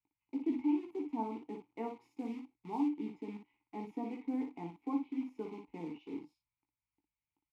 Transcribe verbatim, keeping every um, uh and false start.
It contains the town of Ilkeston, Long Eaton, and Seneca and fourteen civil parishes.